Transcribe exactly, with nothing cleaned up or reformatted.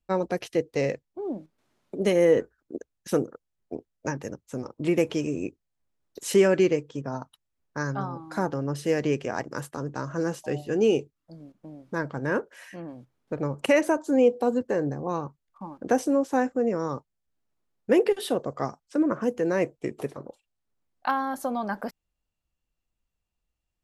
がまた来てて、うん、で、その、なんていうの、その履歴、使用履歴が、あの、あカードの使用履歴がありましたみたいな話と一緒に、うんうん、なんかね、うん、その警察に行った時点では、はい、私の財布には免許証とかそういうもの入ってないって言ってたの。ああ、そのなく